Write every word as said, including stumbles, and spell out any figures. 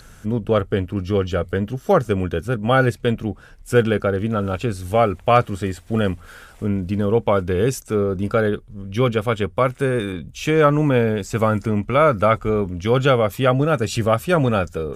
nu doar pentru Georgia, pentru foarte multe țări, mai ales pentru țările care vin în acest val patru, să-i spunem, în, din Europa de Est, din care Georgia face parte. Ce anume se va întâmpla dacă Georgia va fi amânată și va fi amânată?